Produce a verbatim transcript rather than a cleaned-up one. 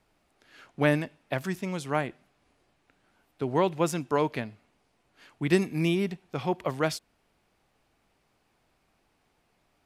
when everything was right. The world wasn't broken. We didn't need the hope of restoration.